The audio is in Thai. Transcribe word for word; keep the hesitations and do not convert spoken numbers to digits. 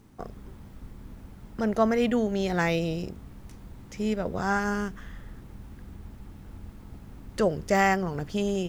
มันก็ไม่ได้ดูมีอะไรที่แบบว่าโจ่งแจ้งหรอกนะพี่